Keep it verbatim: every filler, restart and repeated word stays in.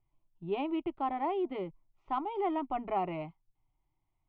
என் வீட்டுக்காரரா இது சமையல் எல்லாம் பண்றாரு?